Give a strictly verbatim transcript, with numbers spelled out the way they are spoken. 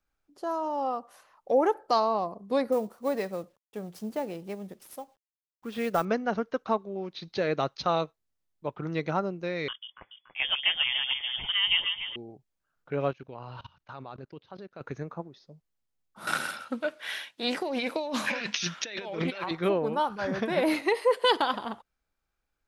진짜 어렵다. 너희 그럼 그거에 대해서 좀 진지하게 얘기해 본 적 있어? 그지? 난 맨날 설득하고 진짜 애 낳자 막 그런 얘기 하는데 그래가지고 아 다음 아내 또 찾을까 그 생각하고 있어. 이거, 이거. 진짜 너 이거 어디 농담이고. 아프구나, 나 요새.